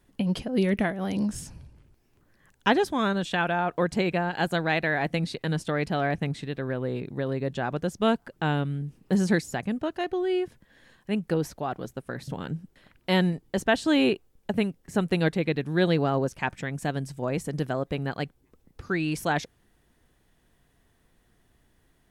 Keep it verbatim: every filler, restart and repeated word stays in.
and kill your darlings. I just want to shout out Ortega as a writer. I think she, and a storyteller. I think she did a really, really good job with this book. Um, this is her second book, I believe. I think Ghost Squad was the first one. And especially, I think something Ortega did really well was capturing Seven's voice and developing that like pre slash